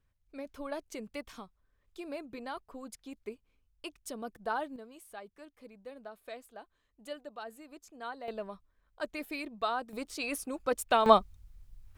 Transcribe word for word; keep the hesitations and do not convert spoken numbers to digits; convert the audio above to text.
ਮੈਂ ਥੋੜ੍ਹਾ ਚਿੰਤਤ ਹਾਂ ਕੀ ਮੈਂ ਬਿਨਾਂ ਖੋਜ ਕੀਤੇ ਇੱਕ ਚਮਕਦਾਰ ਨਵੀਂ ਸਾਈਕਲ ਖ਼ਰੀਦਣ ਦਾ ਫੈਸਲਾ ਜਲਦਬਾਜ਼ੀ ਵਿੱਚ ਨਾ ਲੈ ਲਵਾਂ ਅਤੇ ਫਿਰ ਬਾਅਦ ਵਿੱਚ ਇਸ ਨੂੰ ਪਛਤਾਵਾ।